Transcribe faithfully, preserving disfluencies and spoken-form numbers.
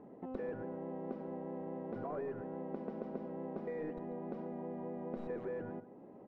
ten, nine, eight, seven,